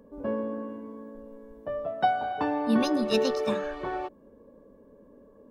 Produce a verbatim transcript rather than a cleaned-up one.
夢に出てきた